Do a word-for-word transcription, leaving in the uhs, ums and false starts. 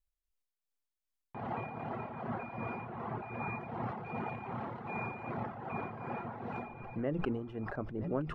American Engine Company one